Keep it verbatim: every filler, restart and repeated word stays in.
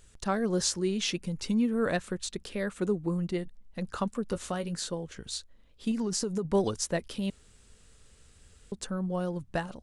Tirelessly, she continued her efforts to care for the wounded and comfort the fighting soldiers, heedless of the bullets that came from the turmoil of battle.